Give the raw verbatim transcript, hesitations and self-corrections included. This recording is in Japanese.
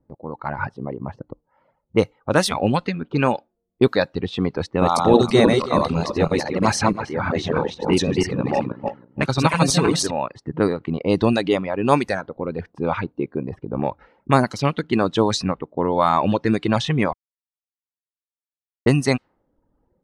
ところから始まりましたと。で、私は表向きのよくやってる趣味としては、ボードゲームとかを話してよくやってますっていう話をしているんですけども、なんかその話をいつもしてた時に、えー、どんなゲームやるのみたいなところで普通は入っていくんですけども、まあなんかその時の上司のところは表向きの趣味を全然